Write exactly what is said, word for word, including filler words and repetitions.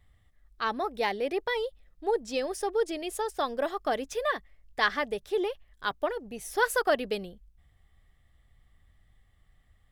ଆମ ଗ୍ୟାଲେରୀ ପାଇଁ ମୁଁ ଯେଉଁସବୁ ଜିନିଷ ସଂଗ୍ରହ କରିଛି ନା, ତାହା ଦେଖିଲେ ଆପଣ ବିଶ୍ୱାସ କରିବେନି!